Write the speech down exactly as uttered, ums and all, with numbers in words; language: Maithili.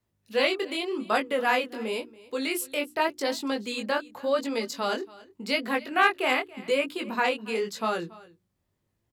रवि दिन बड्ड रातिमे पुलिस एकटा चश्मदीदक खोजमे छल जे घटनाकेँ देखि भागि गेल छल।